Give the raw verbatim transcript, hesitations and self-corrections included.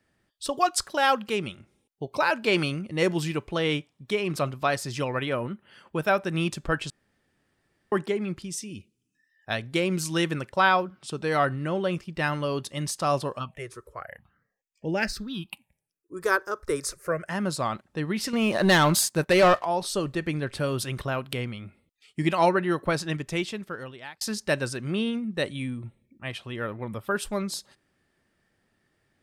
So what's cloud gaming? Well, cloud gaming enables you to play games on devices you already own without the need to purchase a gaming P C. Uh, games live in the cloud, so there are no lengthy downloads, installs, or updates required. Well, last week, we got updates from Amazon. They recently announced that they are also dipping their toes in cloud gaming. You can already request an invitation for early access. That doesn't mean that you actually are one of the first ones.